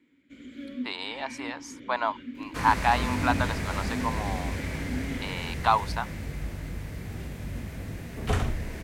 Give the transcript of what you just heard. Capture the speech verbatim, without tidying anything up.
Sí, así es. Bueno, mm, acá hay un plato que se conoce como eh, causa.